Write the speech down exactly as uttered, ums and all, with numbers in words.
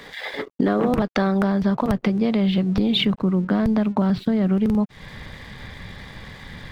nabo batangaza ko bategereje byinshi ku ruganda rwa Soya rurimo